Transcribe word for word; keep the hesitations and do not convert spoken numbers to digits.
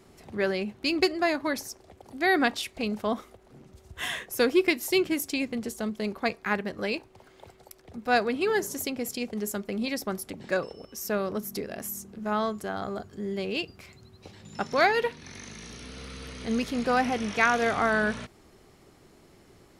really. Being bitten by a horse, very much painful. So he could sink his teeth into something quite adamantly. But when he wants to sink his teeth into something, he just wants to go. So let's do this. Valdel Lake. Upward. And we can go ahead and gather our